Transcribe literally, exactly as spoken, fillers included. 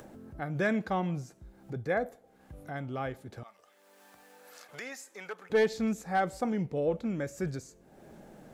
And then comes the death and life eternal. These interpretations have some important messages